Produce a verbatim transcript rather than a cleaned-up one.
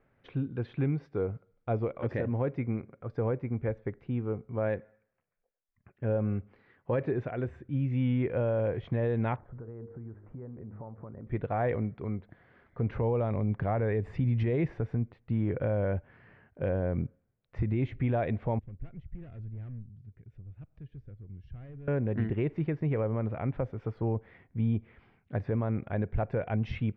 schl das Schlimmste, also aus, okay. dem heutigen, aus der heutigen Perspektive, weil ähm, heute ist alles easy, äh, schnell nachzudrehen, zu justieren in Form von M P drei und, und Controllern und gerade jetzt C D Js, das sind die äh, äh, C D-Spieler in Form von Plattenspieler, also die haben ist so was Haptisches, also eine Scheibe, ne, die mhm. dreht sich jetzt nicht, aber wenn man das anfasst, ist das so wie, als wenn man eine Platte anschiebt